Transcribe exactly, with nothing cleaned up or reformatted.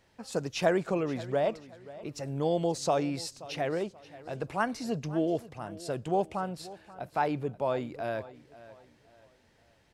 So the cherry colour is red. It's a normal sized cherry. Uh, the plant is a dwarf plant. So dwarf plants are favoured by uh,